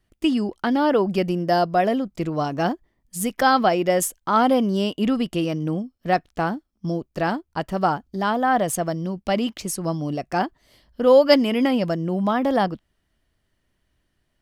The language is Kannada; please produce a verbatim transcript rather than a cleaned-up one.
ವ್ಯಕ್ತಿಯು ಅನಾರೋಗ್ಯದಿಂದ ಬಳಲುತ್ತಿರುವಾಗ ಜಿಕಾ ವೈರಸ್ ಆರ್‌ಎನ್ಎ ಇರುವಿಕೆಯನ್ನು ರಕ್ತ, ಮೂತ್ರ ಅಥವಾ ಲಾಲಾರಸವನ್ನು ಪರೀಕ್ಷಿಸುವ ಮೂಲಕ ರೋಗನಿರ್ಣಯವನ್ನು ಮಾಡಲಾಗುತ್ತದೆ.